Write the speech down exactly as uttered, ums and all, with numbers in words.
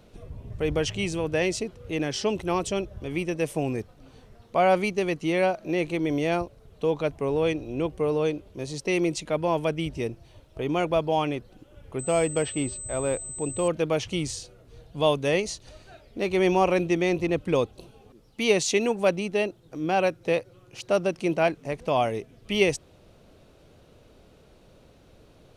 prej Bashkisë Vaudensit, jena shumë kënaqur me vitet e fundit. Para viteve tjera, ne kemi mjell, tokat përllojnë, nuk përllojnë, me sistemin që ka bën vaditjen, prej Mark Babanit, kryetarit Bashkisë, edhe punëtorët e Bashkisë Vaudens, ne kemi marrë rendimentin e plot. Pjesë që nuk vaditen, merret te shtatëdhjetë kintal hektari. Pjesë